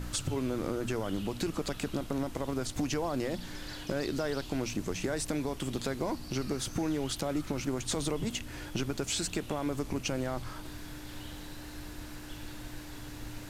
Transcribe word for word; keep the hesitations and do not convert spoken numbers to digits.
wspólnym działaniu, bo tylko takie naprawdę współdziałanie daje taką możliwość. Ja jestem gotów do tego, żeby wspólnie ustalić możliwość, co zrobić, żeby te wszystkie plamy wykluczenia